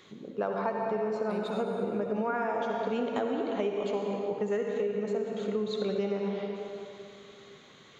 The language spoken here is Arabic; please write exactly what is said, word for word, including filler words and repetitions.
لو حد مثلا أيوة. صاحب مجموعة شاطرين قوي هيبقى شاطر، وكذلك في مثلا في الفلوس في الغنى.